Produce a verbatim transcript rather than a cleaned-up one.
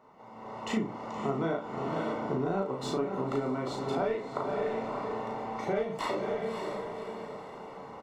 Two on that, and that looks like we'll get a nice tight. Okay.